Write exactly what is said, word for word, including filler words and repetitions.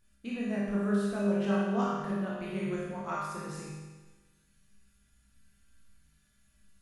Even that perverse fellow John Lawton could not behave with more obstinacy.